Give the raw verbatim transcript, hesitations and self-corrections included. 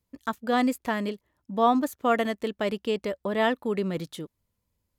അഫ്ഗാനിസ്ഥാനിൽ ബോംബ് സ്‌ഫോടനത്തിൽ പരിക്കേറ്റ് ഒരാൾ കൂടി മരിച്ചു.